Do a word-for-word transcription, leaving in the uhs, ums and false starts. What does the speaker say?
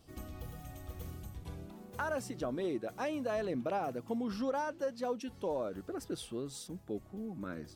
Aracide Almeida ainda é lembrada como jurada de auditório pelas pessoas um pouco mais